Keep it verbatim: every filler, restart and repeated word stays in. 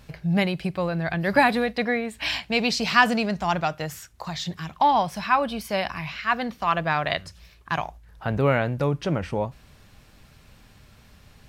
like many people in their undergraduate degrees. Maybe she hasn't even thought about this question at all. So how would you say, I haven't thought about it at all? 很多人都这么说。